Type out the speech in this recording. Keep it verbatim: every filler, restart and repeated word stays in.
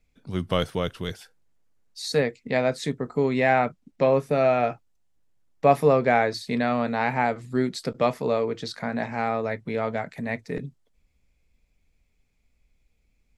we've both worked with. Sick. Yeah, that's super cool. Yeah, both uh Buffalo guys, you know, and I have roots to Buffalo, which is kind of how like we all got connected.